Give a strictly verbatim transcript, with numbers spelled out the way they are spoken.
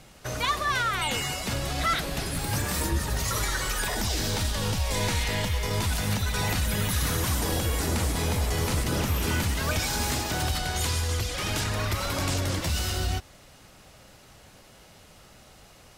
Давай! Ха!